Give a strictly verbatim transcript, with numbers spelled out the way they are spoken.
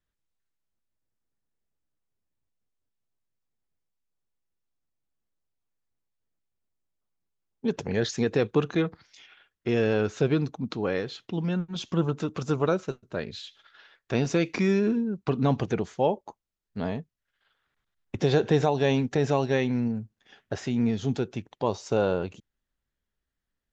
Eu também acho que sim, até porque, eh, sabendo como tu és, pelo menos perver- perseverança tens. Tens é que per- não perder o foco, não é? E tens, tens alguém, tens alguém assim junto a ti que te possa